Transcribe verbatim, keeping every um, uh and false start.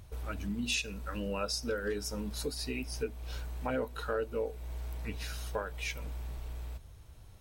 admission unless there is an associated myocardial infarction.